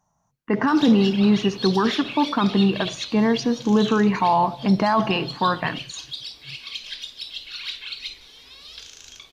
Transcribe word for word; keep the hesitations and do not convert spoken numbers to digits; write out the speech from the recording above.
The company uses the Worshipful Company of Skinners' Livery Hall in Dowgate for events.